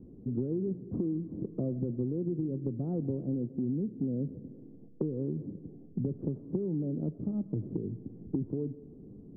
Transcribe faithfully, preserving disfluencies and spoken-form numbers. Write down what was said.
The greatest proof of the validity of the Bible and its uniqueness is the fulfillment of prophecy. Before